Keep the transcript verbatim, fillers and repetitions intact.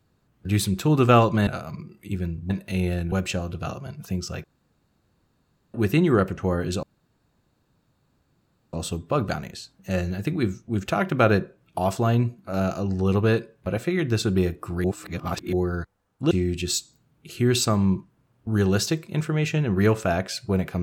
do some tool development, um, even and web shell development, things like that. Within your repertoire is also bug bounties. And I think we've we've talked about it offline uh, a little bit, but I figured this would be a great for to just hear some realistic information and real facts when it comes